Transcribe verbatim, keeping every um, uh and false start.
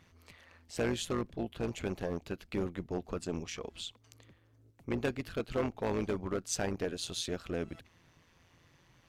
სარეჟისორო პულტთან ჩვენთან ერთად გიორგი ბოლქვაძე მუშაობს. მინდა გითხრათ, რომ კვლავინდებურად საინტერესო სიახლეებით